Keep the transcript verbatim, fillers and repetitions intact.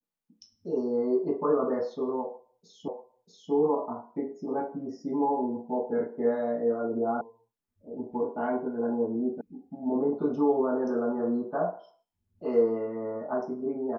E, e poi vabbè, sono, so- sono affezionatissimo un po' perché era il viaggio importante della mia vita, un momento giovane della mia vita, e anche Grigna